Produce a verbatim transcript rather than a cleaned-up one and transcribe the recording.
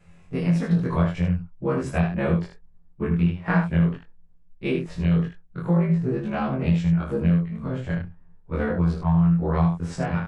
The answer to the question, what is that note, would be half note, eighth note, according to the denomination of the note in question, whether it was on or off the staff.